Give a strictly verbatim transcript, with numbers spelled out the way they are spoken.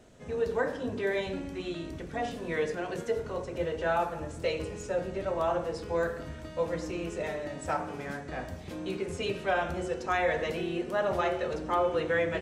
He was working during the Depression years when it was difficult to get a job in the States, so he did a lot of his work overseas and in South America. You can see from his attire that he led a life that was probably very much